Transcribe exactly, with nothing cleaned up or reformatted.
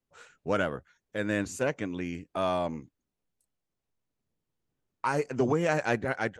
whatever. And then secondly, um, I the way I, I I